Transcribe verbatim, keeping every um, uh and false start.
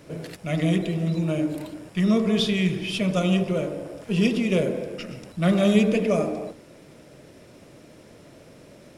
နိုင်ငံရေးတည်ငြိမ်မှုနဲ့ဒီမိုကရေစီရှင်သန်ရေးအတွက်အရေးကြီးတဲ့နိုင်ငံရေးတက်ကြွ